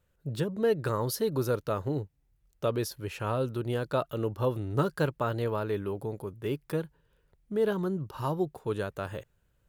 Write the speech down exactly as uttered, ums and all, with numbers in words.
जब मैं गाँव से गुज़रता हूँ तब इस विशाल दुनिया का अनुभव न कर पाने वाले लोगों को देख कर मेरा मन भावुक हो जाता है।